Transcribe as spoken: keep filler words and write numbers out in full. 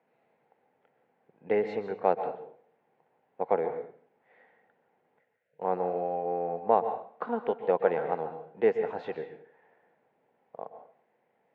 レーシングカート、わかる？あのー、まあカートってわかるやん、あのレースで走る。あ